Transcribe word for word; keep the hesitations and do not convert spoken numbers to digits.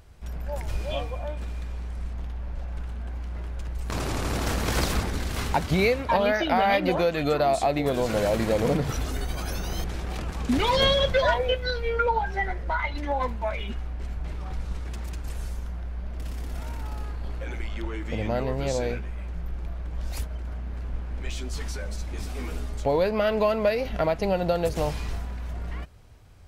Again? Alright, alright, you're good, you're good. I'll, I'll leave it alone, I'll leave it alone. No, don't leave it alone, I'm not boy. Enemy U A V in your vicinity. Mission success is imminent. Boy, where's man gone, boy? I'm I think I'm done this now.